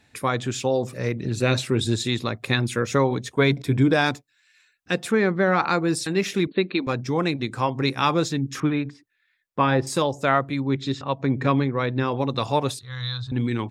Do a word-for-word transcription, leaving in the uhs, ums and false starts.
try to solve a disastrous disease like cancer. So it's great to do that. At Triovera, I was initially thinking about joining the company. I was intrigued by cell therapy, which is up and coming right now, one of the hottest areas in immunotherapy.